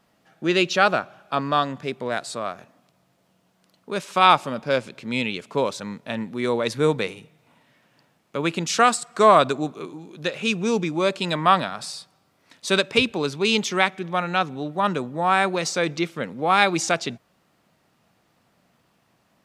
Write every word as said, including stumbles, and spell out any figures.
with each other, among people outside. We're far from a perfect community, of course, and, and we always will be. But we can trust God that, we'll, that he will be working among us so that people, as we interact with one another, will wonder why we're so different. Why are we such a